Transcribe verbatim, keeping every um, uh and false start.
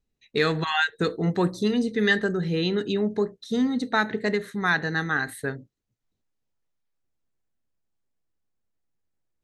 Eu boto um pouquinho de pimenta do reino e um pouquinho de páprica defumada na massa.